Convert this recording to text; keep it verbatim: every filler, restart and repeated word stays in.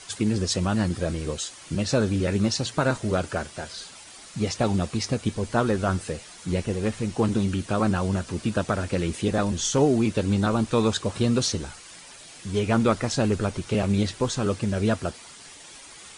Fines de semana entre amigos, mesa de billar y mesas para jugar cartas. Y hasta una pista tipo table dance, ya que de vez en cuando invitaban a una putita para que le hiciera un show y terminaban todos cogiéndosela. Llegando a casa le platiqué a mi esposa lo que me había platicado.